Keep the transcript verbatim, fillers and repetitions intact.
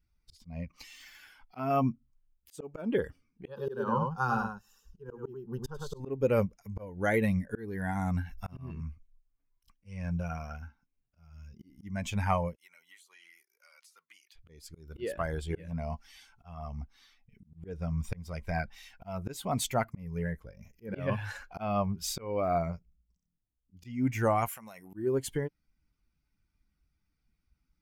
tonight. Um, so Bender, yeah, you, you know, know uh, you know, we, we touched a little bit of, about writing earlier on, um, mm-hmm. and uh, uh, you mentioned how you know usually uh, it's the beat basically that yeah. inspires you, yeah. you know, um, rhythm, things like that. Uh, this one struck me lyrically, you know. Yeah. Um, so, uh, do you draw from like real experience?